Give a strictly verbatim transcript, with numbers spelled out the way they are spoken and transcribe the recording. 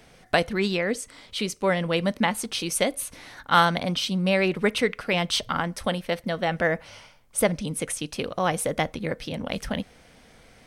by three years. She was born in Weymouth, Massachusetts, um, and she married Richard Cranch on twenty-fifth of November, seventeen sixty-two. Oh, I said that the European way, twenty.